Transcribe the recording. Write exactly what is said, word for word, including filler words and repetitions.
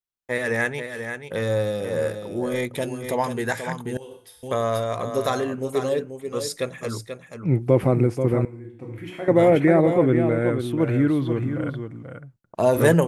تخيل يعني. آه وكان طبعا بيضحك موت، فقضيت عليه الموفي نايت بس كان حلو. ضاف على الليست ده. طب مفيش حاجة بقى ليها علاقة بالسوبر هيروز وال آه، فينوم.